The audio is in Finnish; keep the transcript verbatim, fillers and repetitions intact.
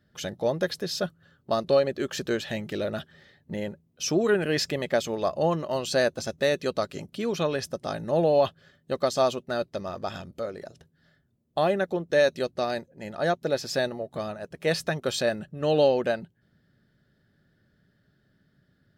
sen kontekstissa, vaan toimit yksityishenkilönä, niin suurin riski, mikä sulla on, on se, että sä teet jotakin kiusallista tai noloa, joka saa sut näyttämään vähän pöljältä. Aina kun teet jotain, niin ajattele se sen mukaan, että kestänkö sen nolouden